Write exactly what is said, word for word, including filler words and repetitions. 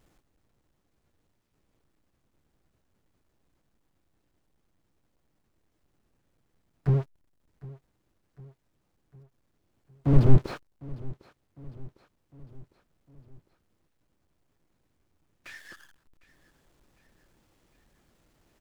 مظبوط مظبوط مظبوط مظبوط مظبوط.